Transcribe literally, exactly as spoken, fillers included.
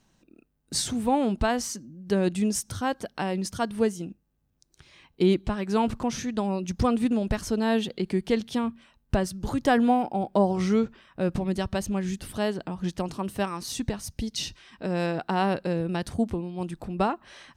souvent on passe de, d'une strate à une strate voisine. Et par exemple, quand je suis dans, du point de vue de mon personnage et que quelqu'un passe brutalement en hors-jeu euh, pour me dire « passe-moi le jus de fraise » alors que j'étais en train de faire un super speech euh, à euh, ma troupe au moment du combat,